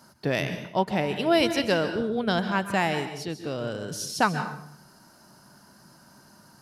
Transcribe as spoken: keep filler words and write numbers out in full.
对 ，OK， 因为这个呜呜呢，它在这个上